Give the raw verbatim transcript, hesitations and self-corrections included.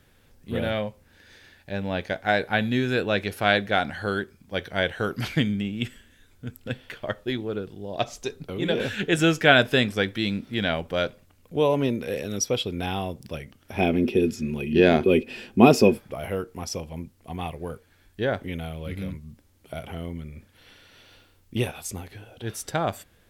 you right. know? And like, I, I knew that like if I had gotten hurt, like I had hurt my knee, like Carly would have lost it. Oh, you know, yeah. It's those kind of things like being, you know, but. Well, I mean, and especially now, like having kids and like, yeah, like myself, I hurt myself. I'm, I'm out of work. Yeah. You know, like mm-hmm. I'm at home and yeah, that's not good. It's tough.